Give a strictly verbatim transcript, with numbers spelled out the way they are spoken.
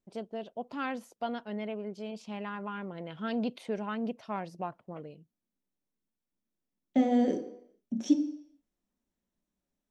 Cıdır. O tarz bana önerebileceğin şeyler var mı? Hani hangi tür, hangi tarz bakmalıyım? Ee, fi-